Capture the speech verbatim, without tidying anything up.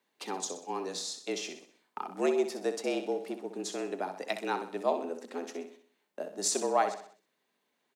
council on this issue. Uh, bringing to the table people concerned about the economic development of the country, uh, the civil rights